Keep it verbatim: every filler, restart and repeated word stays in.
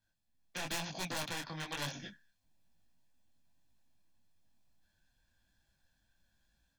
Eu durmo com dó pra ir com a minha mulher.